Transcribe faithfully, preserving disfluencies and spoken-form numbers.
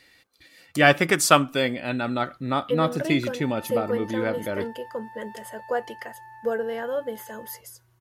Yeah, I think it's something, and I'm not not not to tease you too much about a movie you haven't got to. En un estanque con plantas acuáticas, bordeado de sauces.